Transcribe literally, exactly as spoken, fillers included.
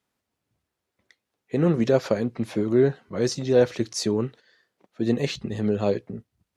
Hin und wieder verenden Vögel, weil sie die Reflexion für den echten Himmel halten.